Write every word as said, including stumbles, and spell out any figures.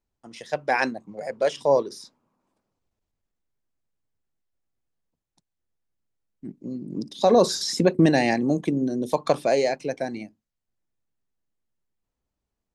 أنا مش هخبي عنك، ما بحبهاش خالص. م- خلاص سيبك منها، يعني ممكن نفكر في أي أكلة تانية.